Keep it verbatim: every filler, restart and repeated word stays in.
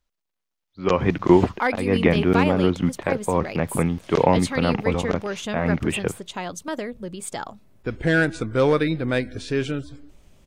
زاهد گفت اگر گندم من را زودتر پارک نکنید دعا می‌کنم خدا را تنگ بشود. The parent's ability to make decisions